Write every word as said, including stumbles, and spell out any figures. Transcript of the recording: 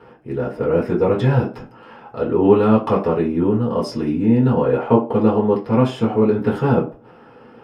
إلى ثلاث درجات. الأولى قطريون أصليين ويحق لهم الترشح والانتخاب،